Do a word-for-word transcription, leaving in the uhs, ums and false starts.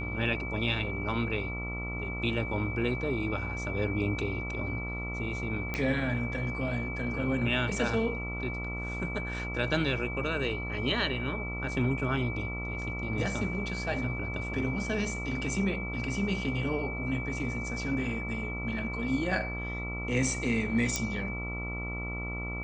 no era que ponías el nombre de pila completa y ibas a saber bien qué, qué onda. Sí, sí. Claro, tal cual, tal cual. Bueno, mirá, está, eso... tratando de recordar de Añare, ¿no? Hace muchos años que, que existían de hace muchos años. Pero vos sabés, el que sí me, el que sí me generó una especie de sensación de, de melancolía es eh, Messenger.